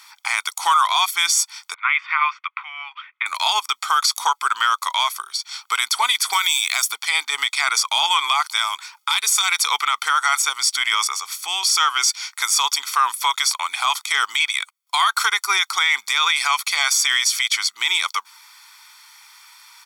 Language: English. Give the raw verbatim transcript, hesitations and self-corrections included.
I had the corner office, the nice house, the pool, and all of the perks corporate America offers. But in twenty twenty, as the pandemic had us all on lockdown, I decided to open up Paragon seven Studios as a full-service consulting firm focused on healthcare media. Our critically acclaimed daily HealthCast series features many of the